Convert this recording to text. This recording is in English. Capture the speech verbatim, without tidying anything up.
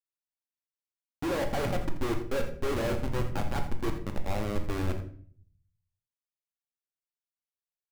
You know, I have to give that great argument. I have to give some honor to